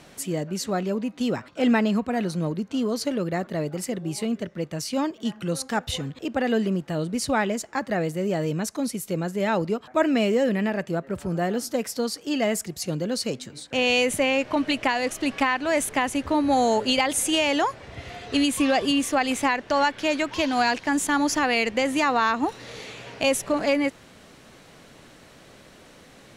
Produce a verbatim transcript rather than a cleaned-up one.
visual y auditiva. El manejo para los no auditivos se logra a través del servicio de interpretación y closed caption, y para los limitados visuales a través de diademas con sistemas de audio por medio de una narrativa profunda de los textos y la descripción de los hechos. Es eh, complicado explicarlo, es casi como ir al cielo y visualizar todo aquello que no alcanzamos a ver desde abajo. Es,